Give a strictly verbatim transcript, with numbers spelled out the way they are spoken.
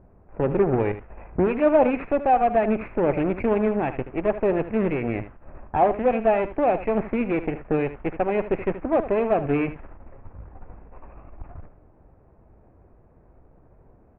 то другой. Не говорит, что та вода ничтожна, ничего не значит и достойна презрения, а утверждает то, о чем свидетельствует и самое существо той воды.